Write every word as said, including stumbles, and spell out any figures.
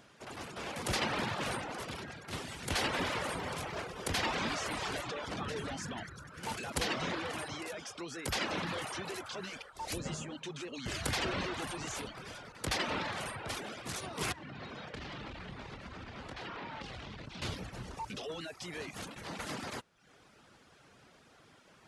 La bombe alliée a explosé. Il manque plus d'électronique. Position toute verrouillée. Tenue de position. Drone activé.